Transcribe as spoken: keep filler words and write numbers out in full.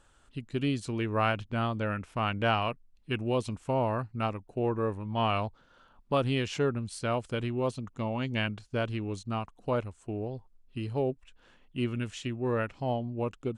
He could easily ride down there and find out. It wasn't far, not a quarter of a mile, but he assured himself that he wasn't going and that he was not quite a fool. He hoped, even if she were at home, what good